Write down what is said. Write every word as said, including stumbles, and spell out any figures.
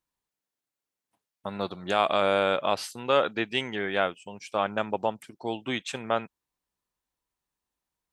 Anladım. Ya, eee, aslında dediğin gibi, ya, sonuçta annem babam Türk olduğu için ben